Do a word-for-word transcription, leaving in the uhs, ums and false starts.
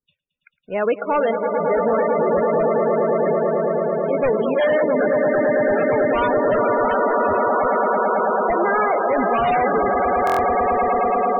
Yeah, we call it business. He's a leader. They're not involved